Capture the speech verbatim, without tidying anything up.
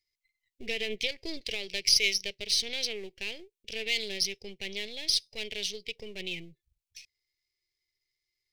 Garantir el control d'accés de persones al local, rebent-les i acompanyant-les quan resulti convenient.